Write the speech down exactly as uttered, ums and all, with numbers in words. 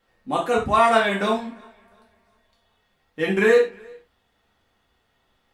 மக்கள் போராட வேண்டும் என்று